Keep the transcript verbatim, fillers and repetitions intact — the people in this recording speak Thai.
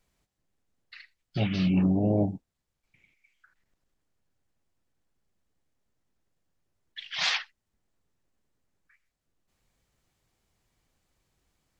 โอ้โห